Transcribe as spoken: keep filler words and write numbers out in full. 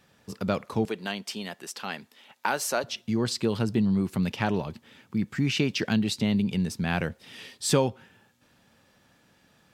about covid nineteen at this time. As such, your skill has been removed from the catalog. We appreciate your understanding in this matter. So